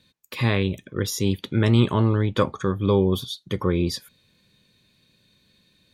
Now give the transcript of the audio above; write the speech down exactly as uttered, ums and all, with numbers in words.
Kay received many honorary Doctor of Laws degrees.